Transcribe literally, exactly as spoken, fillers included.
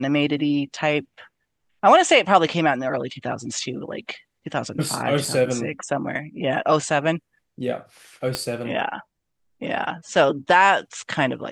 animated-y type. I want to say it probably came out in the early two thousands too, like two thousand five, oh seven. two thousand six, somewhere. Yeah, oh seven. Yeah, oh seven. Yeah, yeah. So that's kind of like